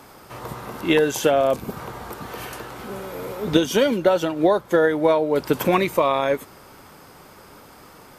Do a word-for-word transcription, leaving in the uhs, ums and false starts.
is uh, the zoom doesn't work very well with the twenty-five.